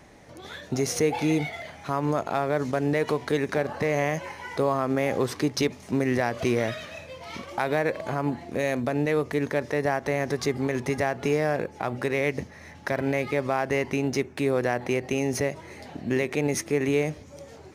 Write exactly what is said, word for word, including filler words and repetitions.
जिससे कि हम अगर बंदे को किल करते हैं तो हमें उसकी चिप मिल जाती है। अगर हम बंदे को किल करते जाते हैं तो चिप मिलती जाती है और अपग्रेड करने के बाद ये तीन चिप की हो जाती है, तीन से। लेकिन इसके लिए